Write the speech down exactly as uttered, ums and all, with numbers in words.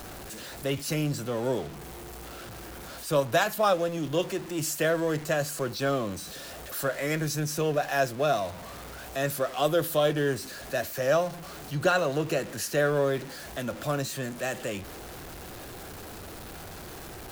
they changed the rule. So that's why when you look at these steroid tests for Jones, for Anderson Silva as well, and for other fighters that fail, you got to look at the steroid and the punishment that they